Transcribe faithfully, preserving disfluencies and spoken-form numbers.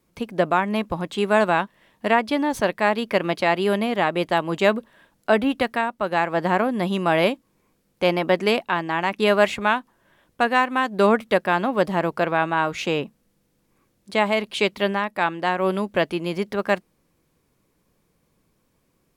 આર્થિક દબાણને પહોંચી વળવા રાજ્યના સરકારી કર્મચારીઓને રાબેતા મુજબ અઢી ટકા પગાર વધારો નહીં મળે. તેને બદલે આ નાણાકીય વર્ષમાં પગારમાં દોઢ ટકાનો વધારો કરવામાં આવશે. જાહેર ક્ષેત્રના કામદારોનું પ્રતિનિધિત્વ કરતા